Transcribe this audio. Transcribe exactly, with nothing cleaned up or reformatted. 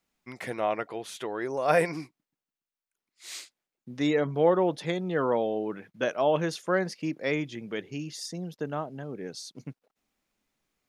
canonical storyline. The immortal ten-year-old that all his friends keep aging, but he seems to not notice.